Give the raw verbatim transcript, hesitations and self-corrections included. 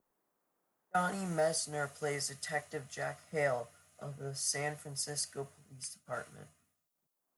Johnny Messner plays Detective Jack Hale of the San Francisco Police Department.